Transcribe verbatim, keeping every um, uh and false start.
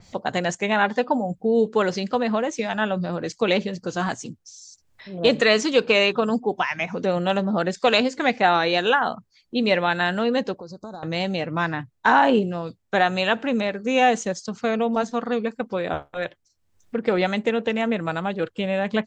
época, tenías que ganarte como un cupo, los cinco mejores iban a los mejores colegios y cosas así. Y No. entre eso yo quedé con un cupo de mejo- de uno de los mejores colegios que me quedaba ahí al lado. Y mi hermana no, y me tocó separarme de mi hermana. Ay, no, para mí el primer día de sexto fue lo más horrible que podía haber, porque obviamente no tenía a mi hermana mayor, quien era la